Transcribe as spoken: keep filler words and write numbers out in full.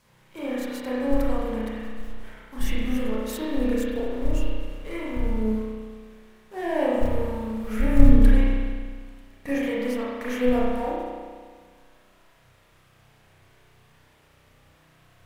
Eerst de noodhoudend. Als je besoin de mes réponses et euh, euh, je vais vous montrer que je l'ai déjà, que je l'ai maintenant.